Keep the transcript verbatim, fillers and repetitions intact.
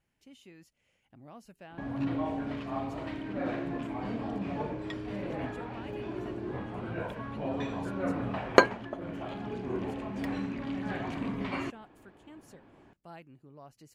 tissues, and were also found. Joe Biden was at the shot for cancer. Biden, who lost his